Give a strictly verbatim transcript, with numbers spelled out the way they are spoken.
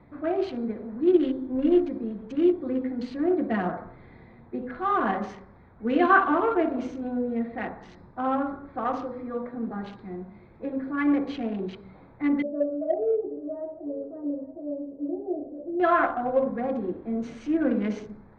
equation that we need to be deeply concerned about, because we are already seeing the effects of fossil fuel combustion in climate change. And the delayed reaction in climate change means that we are already in serious